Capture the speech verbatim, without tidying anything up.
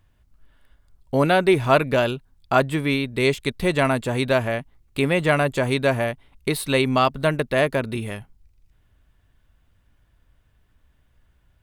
ਉਨ੍ਹਾਂ ਦੀ ਹਰ ਗੱਲ ਅੱਜ ਵੀ ਦੇਸ਼ ਕਿੱਥੇ ਜਾਣਾ ਚਾਹੀਦਾ ਹੈ, ਕਿਵੇਂ ਜਾਣਾ ਚਾਹੀਦਾ ਹੈ, ਇਸ ਲਈ ਮਾਪਦੰਡ ਤੈਅ ਕਰਦੀ ਹੈ।